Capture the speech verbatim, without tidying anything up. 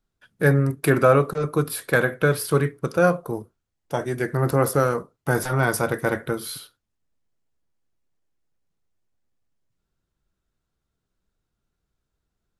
इन किरदारों का कुछ कैरेक्टर स्टोरी पता है आपको, ताकि देखने में थोड़ा सा पहचान में आए सारे कैरेक्टर्स।